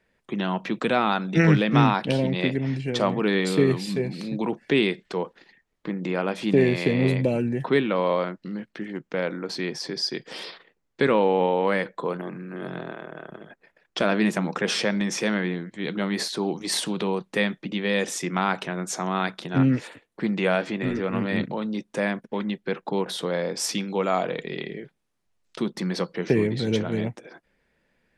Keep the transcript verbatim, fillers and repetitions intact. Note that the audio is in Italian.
quindi erano più grandi, con le Mm, mm, erano più macchine, c'era grandicelli. pure Sì, sì, un, un sì. gruppetto, quindi alla Sì, sì, non fine sbagli. quello è- mi è più bello, sì, sì, sì. Però ecco, non, eh, cioè alla fine stiamo crescendo insieme, vi- vi- abbiamo visto- vissuto tempi diversi, macchina, senza macchina, Mm, quindi alla fine mm, secondo mm, me mm. ogni tempo, ogni percorso è singolare e tutti mi sono Sì, è piaciuti, vero, è vero. sinceramente.